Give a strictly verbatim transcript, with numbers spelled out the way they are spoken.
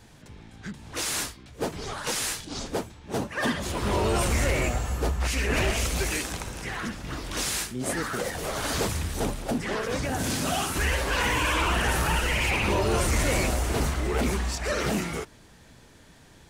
見せて俺が俺の力になる。